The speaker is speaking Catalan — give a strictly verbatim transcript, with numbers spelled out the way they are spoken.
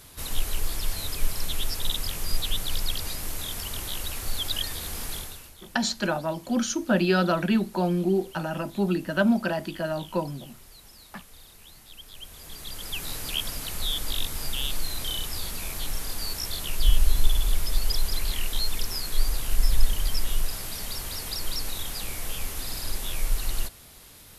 Es troba al curs superior del riu Congo a la República Democràtica del Congo.